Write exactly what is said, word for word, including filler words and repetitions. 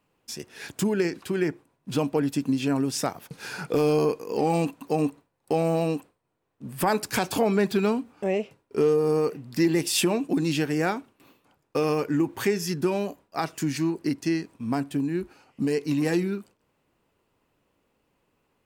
Tous les, tous les hommes politiques nigérians le savent. Euh, on, on, on, vingt-quatre ans maintenant oui. euh, d'élections au Nigeria, euh, le président a toujours été maintenu, mais il y a eu